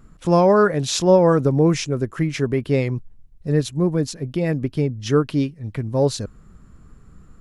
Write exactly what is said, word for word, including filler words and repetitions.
Slower and slower the motion of the creature became, and its movements again became jerky and convulsive.